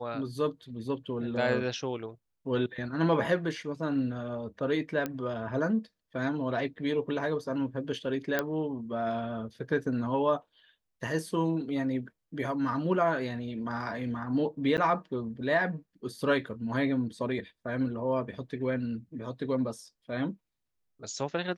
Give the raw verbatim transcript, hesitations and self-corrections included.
بالظبط بالظبط ده وال... ده شغله. وال... يعني انا ما بحبش مثلا آه، طريقه لعب هالاند، فاهم؟ هو لعيب كبير وكل حاجه، بس انا ما بحبش طريقه لعبه. ب- فكره ان هو تحسه يعني بي- معمول ع- يعني مع معمول بيلعب بلاعب سترايكر مهاجم صريح، فاهم؟ اللي هو بيحط جوان بيحط جوان بس، فاهم؟ بس هو في الاخر